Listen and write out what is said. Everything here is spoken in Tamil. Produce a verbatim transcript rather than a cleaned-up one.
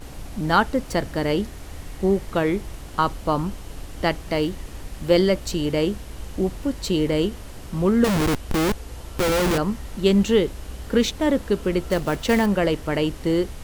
நாட்டுச் சர்க்கரை, பூக்கள், அப்பம், தட்டை, வெல்லச்சீடை, உப்புச்சீடை, முள்ளு முறுக்கு, தோயம் என்று கிருஷ்ணருக்கு பிடித்த பட்சணங்களை படைத்து